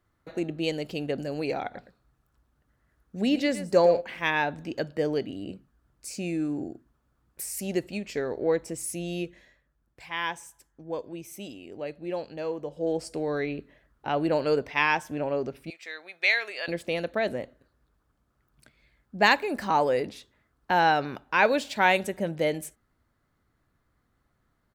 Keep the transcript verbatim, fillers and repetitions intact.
likely to be in the kingdom than we are. We just don't have the ability to see the future or to see past what we see. Like, we don't know the whole story. Uh, we don't know the past. We don't know the future. We barely understand the present. Back in college, um, I was trying to convince